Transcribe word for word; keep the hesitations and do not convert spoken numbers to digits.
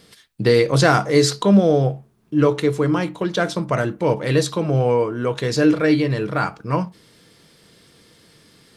De, o sea, es como lo que fue Michael Jackson para el pop. Él es como lo que es el rey en el rap, ¿no?